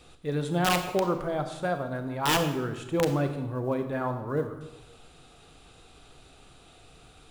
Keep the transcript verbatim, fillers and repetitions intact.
It is now quarter past seven, and the Islander is still making her way down the river.